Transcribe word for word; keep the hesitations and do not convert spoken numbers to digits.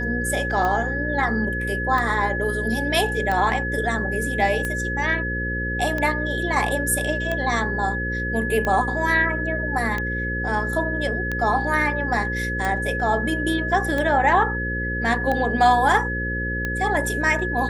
sẽ có làm một cái quà đồ dùng handmade gì đó, em tự làm một cái gì đấy cho chị Mai. Em đang nghĩ là em sẽ làm ờ, một cái bó hoa, nhưng mà ờ, không những có hoa nhưng mà à, sẽ có bim bim các thứ đồ đó, mà cùng một màu á. Chắc là chị Mai thích màu